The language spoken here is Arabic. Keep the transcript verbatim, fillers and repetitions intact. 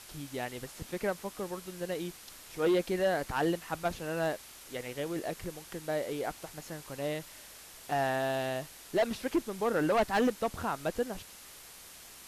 اكيد يعني. بس الفكره بفكر برضو ان انا ايه شويه كده اتعلم حبه، عشان انا يعني غاوي الاكل. ممكن بقى ايه افتح مثلا قناه آه لا مش فكره من بره، اللي هو اتعلم طبخ عامه، عشان